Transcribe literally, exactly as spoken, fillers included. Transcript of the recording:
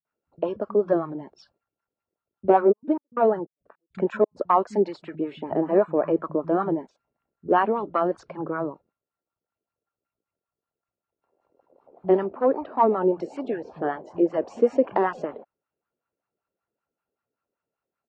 apical dominance. By removing growing controls auxin distribution and therefore apical dominance, lateral buds can grow. An important hormone in deciduous plants is abscisic acid.